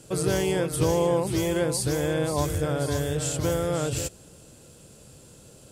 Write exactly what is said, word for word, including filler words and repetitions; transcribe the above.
روزه تو میرسه آخرش به